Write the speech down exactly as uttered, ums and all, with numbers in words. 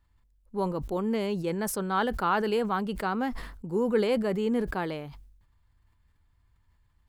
உங்க பொண்ணு என்ன சொன்னாலும் காதுலயே வாங்கிக்காம கூகுளே கதின்னு இருக்காளே.